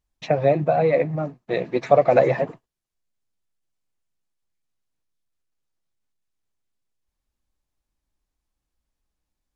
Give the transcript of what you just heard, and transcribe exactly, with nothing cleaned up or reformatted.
شغال بقى يا اما ب- بيتفرج على اي حاجه.